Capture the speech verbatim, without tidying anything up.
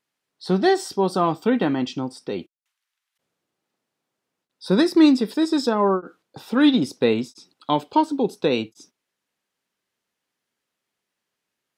So this was our three-dimensional state. So this means if this is our three D space of possible states,